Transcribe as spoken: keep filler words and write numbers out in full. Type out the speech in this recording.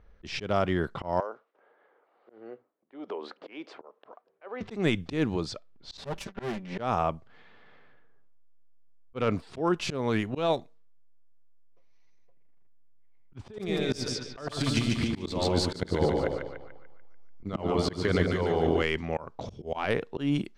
the shit out of your car. Mm-hmm. Dude, those gates were... Pro- everything they did was such a great job. But unfortunately, well... The thing is, R C G P was always going to go away. Now, was it going to go away more quietly